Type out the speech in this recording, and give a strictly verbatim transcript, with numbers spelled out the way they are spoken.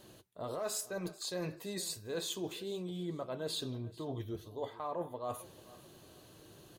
Ɣas tamettant-is d asuki i yimeɣnasen n tugdut d uḥaṛeb ɣef